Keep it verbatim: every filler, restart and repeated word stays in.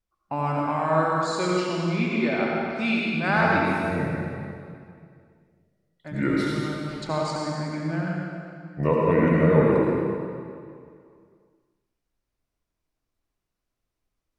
On our social media, Pete, Maddie. Anyone yes. want to toss anything in there? No, I didn't know.